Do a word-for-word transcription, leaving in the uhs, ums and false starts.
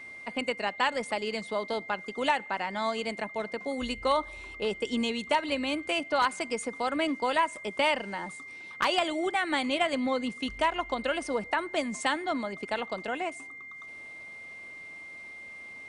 La gente tratar de salir en su auto particular para no ir en transporte público, este, inevitablemente esto hace que se formen colas eternas. ¿Hay alguna manera de modificar los controles o están pensando en modificar los controles?